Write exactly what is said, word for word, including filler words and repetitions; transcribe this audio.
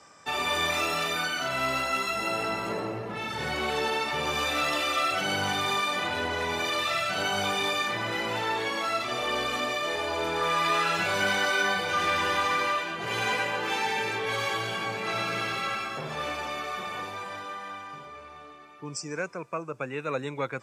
Considerat el pal de paller de la llengua catalana.